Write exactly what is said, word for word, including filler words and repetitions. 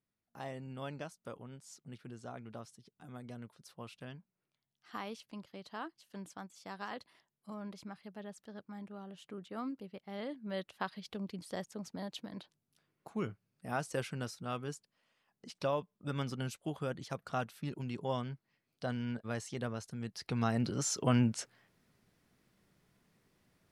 einen neuen Gast bei uns und ich würde sagen, du darfst dich einmal gerne kurz vorstellen. Hi, ich bin Greta, ich bin zwanzig Jahre alt und ich mache hier bei der Spirit mein duales Studium, B W L, mit Fachrichtung Dienstleistungsmanagement. Cool, ja, ist sehr schön, dass du da bist. Ich glaube, wenn man so einen Spruch hört, ich habe gerade viel um die Ohren, dann weiß jeder, was damit gemeint ist. Und